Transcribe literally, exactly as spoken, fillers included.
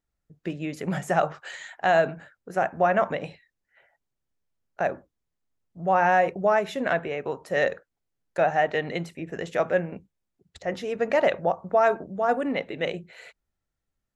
be using myself, um, was like, why not me? Like, why, why shouldn't I be able to go ahead and interview for this job and potentially even get it? Why, why, why wouldn't it be me?